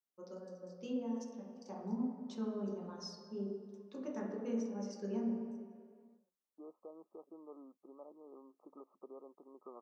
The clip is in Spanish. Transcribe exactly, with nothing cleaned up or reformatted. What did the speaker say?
todos los días, practicar mucho y demás. ¿Y tú qué tal? ¿Tú qué estabas estudiando? Yo este año estoy haciendo el primer año de un ciclo superior en técnico